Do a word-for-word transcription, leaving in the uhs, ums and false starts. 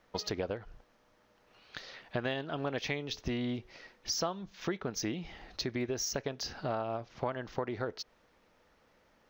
together. And then I'm going to change the sum frequency to be this second uh, four hundred forty hertz.